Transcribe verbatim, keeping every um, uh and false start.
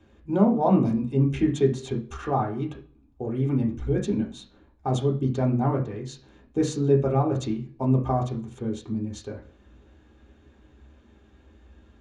No one then imputed to pride or even impertinence, as would be done nowadays, this liberality on the part of the First Minister.